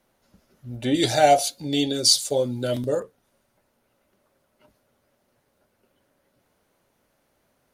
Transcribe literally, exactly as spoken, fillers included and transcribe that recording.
Do you have Nina's phone number?